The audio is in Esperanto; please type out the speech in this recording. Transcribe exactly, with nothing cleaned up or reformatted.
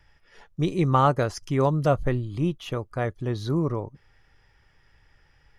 Mi imagas kiom da feliĉo kaj plezuro